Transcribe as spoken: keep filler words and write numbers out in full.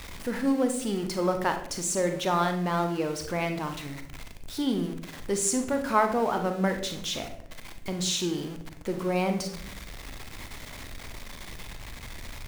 For who was he to look up to Sir John Malyoe's granddaughter? He, the supercargo of a merchant ship, and she, the grand